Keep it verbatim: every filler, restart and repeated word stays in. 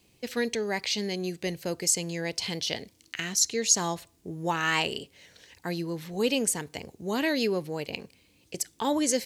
different direction than you've been focusing your attention. Ask yourself, why? Are you avoiding something? What are you avoiding? It's always a